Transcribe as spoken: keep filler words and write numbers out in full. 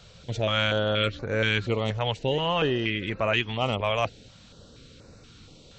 Vamos a ver eh, si organizamos todo y, y para ir con ganas, la verdad.